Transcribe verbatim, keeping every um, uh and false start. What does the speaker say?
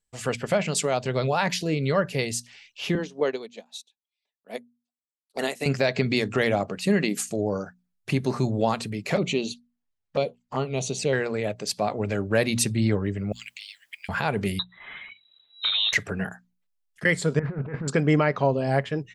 first professionals who are out there going, well, actually, in your case, here's where to adjust, right? And I think that can be a great opportunity for people who want to be coaches, but aren't necessarily at the spot where they're ready to be or even want to be or even know how to be an entrepreneur. Great. So this, this is going to be my call to action.